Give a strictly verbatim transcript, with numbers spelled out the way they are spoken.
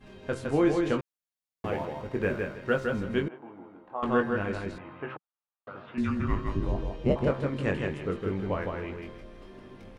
As the boys jumped like a cadet, dressed in the vivid Tom recognized the official. Captain Kent spoke to him quietly.